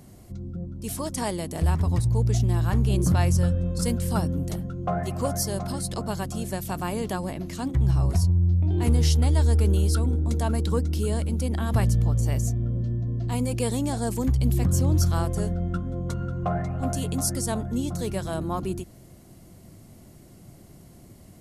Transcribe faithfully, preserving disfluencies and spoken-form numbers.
Die Vorteile der laparoskopischen Herangehensweise sind folgende. Die kurze postoperative Verweildauer im Krankenhaus, eine schnellere Genesung und damit Rückkehr in den Arbeitsprozess, eine geringere Wundinfektionsrate und die insgesamt niedrigere Morbidität.